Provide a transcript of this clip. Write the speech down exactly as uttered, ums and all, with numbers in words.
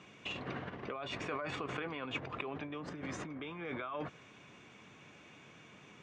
eu acho que você vai sofrer menos, porque ontem deu um serviço bem legal.